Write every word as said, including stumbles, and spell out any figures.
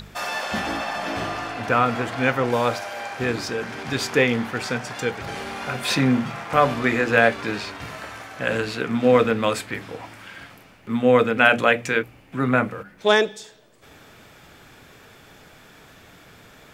Don has never lost his uh, disdain for sensitivity. I've seen probably his act as, as more than most people, more than I'd like to remember. Clint.